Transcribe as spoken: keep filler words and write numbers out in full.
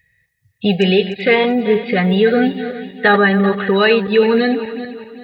Die Belegzellen sekretieren dabei nur Chloridionen